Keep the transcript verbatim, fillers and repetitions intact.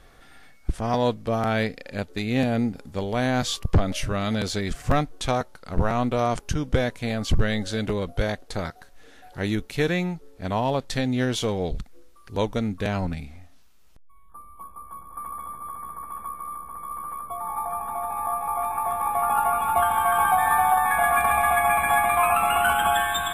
followed by, at the end, the last punch run is a front tuck, a round off, two back handsprings into a back tuck. Are you kidding? And all at ten years old. Logan Downey.